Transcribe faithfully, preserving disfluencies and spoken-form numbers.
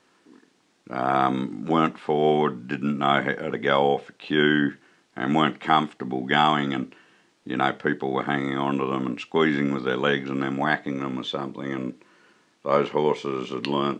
um, weren't forward, didn't know how to go off a cue, and weren't comfortable going, and you know, people were hanging onto them and squeezing with their legs and then whacking them or something, and those horses had learnt